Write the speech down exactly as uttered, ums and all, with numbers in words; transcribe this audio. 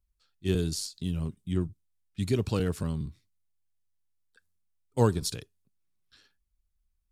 is, you know, you're you get a player from Oregon State.